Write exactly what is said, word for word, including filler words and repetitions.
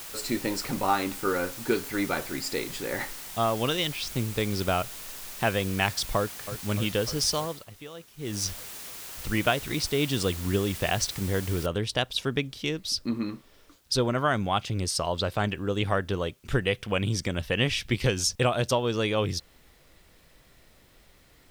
those two things combined for a good three by three stage there. Uh, one of the interesting things about having Max Park when he does his solves, I feel like his three by three stage is like really fast compared to his other steps for big cubes. Mm-hmm. So whenever I'm watching his solves, I find it really hard to like predict when he's gonna finish, because it, it's always like, oh, he's